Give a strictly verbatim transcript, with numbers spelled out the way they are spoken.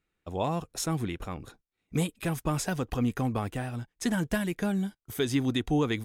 avoir sans vous les prendre. Mais quand vous pensez à votre premier compte bancaire, tu sais, dans le temps à l'école, là, vous faisiez vos dépôts avec